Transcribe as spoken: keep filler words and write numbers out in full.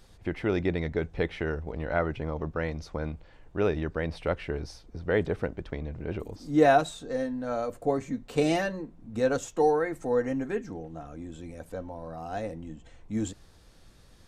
if you're truly getting a good picture when you're averaging over brains, when really your brain structure is, is very different between individuals. Yes, and uh, of course you can get a story for an individual now using fMRI and use, using